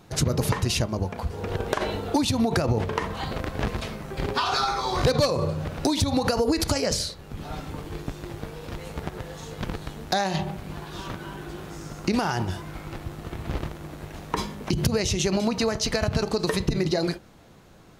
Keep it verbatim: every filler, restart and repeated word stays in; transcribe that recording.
tubadufatisha amaboko. Uyu mugabo Debo, uyu mugabo witwa Yesu. Eh Imana itubesheje mu mujyi wa Kigali atari ko dufite imiryango